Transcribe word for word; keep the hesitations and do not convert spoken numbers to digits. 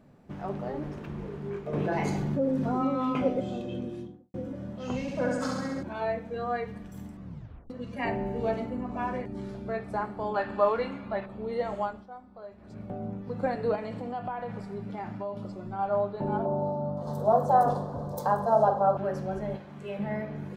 Oakland? Go ahead. Um, for me personally, I feel like we can't do anything about it. For example, like voting, like we didn't want Trump, like we couldn't do anything about it because we can't vote because we're not old enough. One time I felt like my voice wasn't being heard